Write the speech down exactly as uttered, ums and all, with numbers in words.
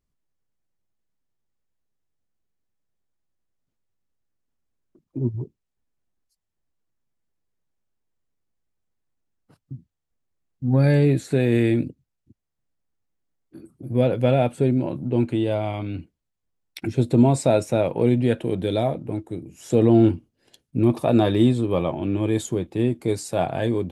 Mhm. Ouais, c'est voilà, voilà absolument. Donc il y a hum, justement ça, ça aurait dû être au-delà. Donc selon notre analyse, voilà, on aurait souhaité que ça aille au-delà.